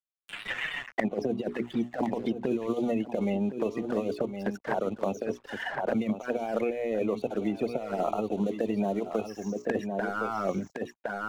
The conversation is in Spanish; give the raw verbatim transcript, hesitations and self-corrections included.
Entonces ya te quita un poquito y luego los medicamentos y todo eso es caro. Entonces también pagarle los servicios a algún veterinario pues un veterinario pues, está